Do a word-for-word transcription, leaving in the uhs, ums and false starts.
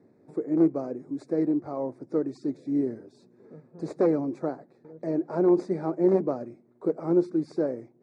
for anybody who stayed in power for thirty-six years mm-hmm. to stay on track. And I don't see how anybody could honestly say